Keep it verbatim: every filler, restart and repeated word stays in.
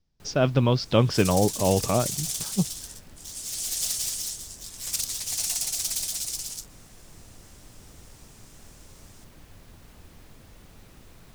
have the most dunks in all all time.